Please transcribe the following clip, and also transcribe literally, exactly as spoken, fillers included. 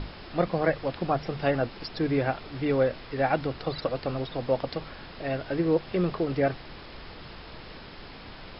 marka hore waad ku mahadsan tahay inaad studio-ha V O A idaacadda toos socoto nagu soo booqato adigoo iminka un diyaar